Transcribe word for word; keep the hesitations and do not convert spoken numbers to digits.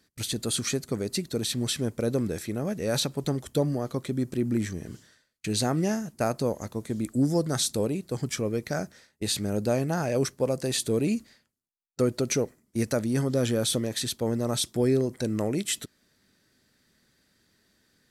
Proste to sú všetko veci, ktoré si musíme predom definovať a ja sa potom k tomu ako keby približujem. Čiže za mňa táto ako keby úvodná story toho človeka je smerodajná a ja už podľa tej story, to je to, čo je tá výhoda, že ja som, jak si spomenala, spojil ten knowledge,